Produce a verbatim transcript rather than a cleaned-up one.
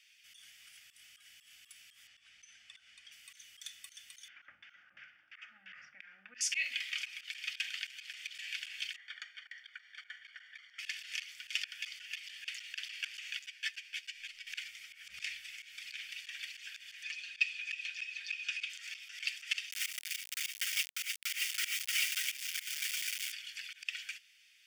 I'm just going to whisk it.